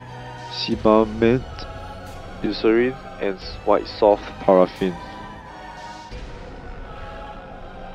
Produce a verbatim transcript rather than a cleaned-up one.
Sebum mint, eucerin, and white soft paraffin.